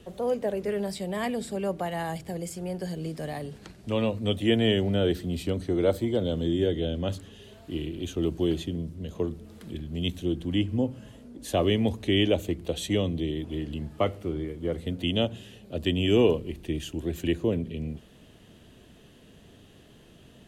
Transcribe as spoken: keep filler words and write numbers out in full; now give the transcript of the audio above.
¿Todo el territorio nacional o solo para establecimientos del litoral? No, no, no tiene una definición geográfica en la medida que además, eh, eso lo puede decir mejor el ministro de Turismo, sabemos que la afectación de, del impacto de, de Argentina ha tenido este, su reflejo en... en